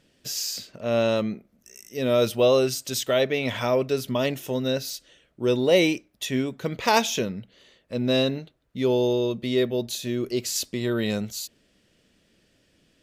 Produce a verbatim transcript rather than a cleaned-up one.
Um, you know, as well as describing how does mindfulness relate to compassion. And then you'll be able to experience